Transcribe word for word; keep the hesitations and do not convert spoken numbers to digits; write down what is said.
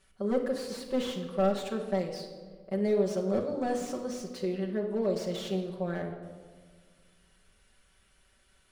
A look of suspicion crossed her face, and there was a little less solicitude in her voice as she inquired,